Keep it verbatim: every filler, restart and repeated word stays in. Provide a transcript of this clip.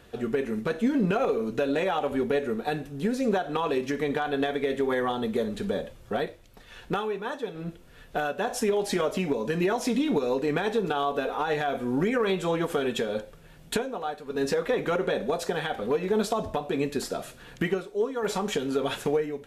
your bedroom, but you know the layout of your bedroom, and using that knowledge you can kind of navigate your way around and get into bed, right? Now imagine uh, that's the old C R T world. In the L C D world, imagine now that I have rearranged all your furniture, turn the light off, and then say, okay, go to bed. What's going to happen? Well, you're going to start bumping into stuff because all your assumptions about the way your